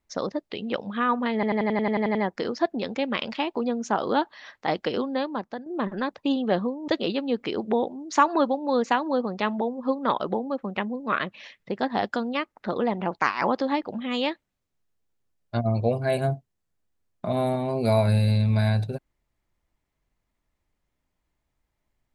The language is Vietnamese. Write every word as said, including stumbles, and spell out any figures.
sự thích tuyển dụng hông? Hay là là là là là là là, kiểu, thích những cái mảng khác của nhân sự á? Tại, kiểu, nếu mà tính mà nó thiên về hướng tức nghĩa giống như, kiểu, bốn sáu mươi bốn mươi, sáu mươi phần trăm bốn hướng nội, bốn mươi phần trăm hướng ngoại thì có thể cân nhắc thử làm đào tạo á, tui thấy cũng hay á. Ờ, cũng hay ha. Ờ, rồi mà tôi